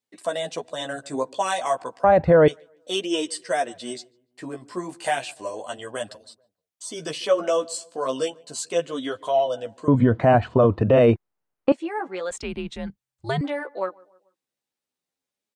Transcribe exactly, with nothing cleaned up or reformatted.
financial planner to apply our proprietary eighty-eight strategies to improve cash flow on your rentals. See the show notes for a link to schedule your call and improve your cash flow today. If you're a real estate agent, lender, or